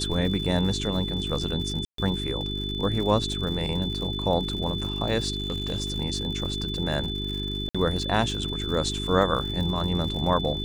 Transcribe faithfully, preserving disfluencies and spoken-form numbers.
This way began Mister Lincoln's residence in Springfield, where he was to remain until called to one of the highest of destinies entrusted to men, and where his ashes were to rest forever in monumental marble